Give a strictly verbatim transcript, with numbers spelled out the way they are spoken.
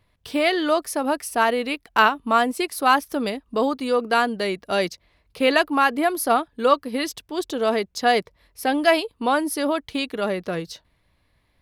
खेल लोकसभक शारीरिक आ मानसिक स्वास्थ्यमे बहुत योगदान दैत अछि, खेलक माध्यमसँ लोक हृष्ट पुष्ट रहैत छथि सङ्गहि मन सेहो ठीक रहैत अछि।